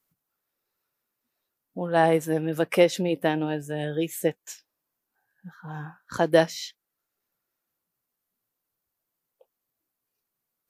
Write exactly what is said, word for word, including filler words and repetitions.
אולי זה מבקש מאיתנו איזה ריסט חדש.